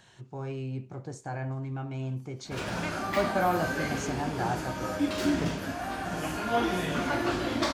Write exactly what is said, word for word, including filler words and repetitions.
puoi protestare anonimamente, eccetera. Poi però alla fine se n'è andata perché